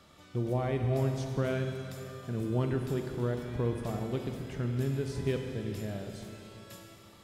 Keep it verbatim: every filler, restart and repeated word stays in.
The wide horn spread and a wonderfully correct profile. Look at the tremendous hip that he has.